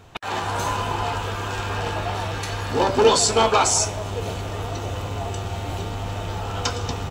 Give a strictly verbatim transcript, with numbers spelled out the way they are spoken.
dua puluh sembilan belas.